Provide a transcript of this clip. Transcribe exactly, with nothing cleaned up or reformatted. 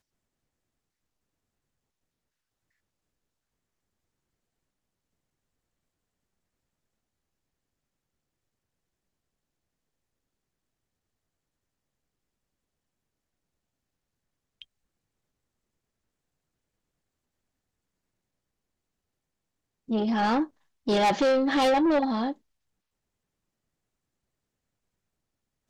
Vậy hả? Vậy là phim hay lắm luôn hả?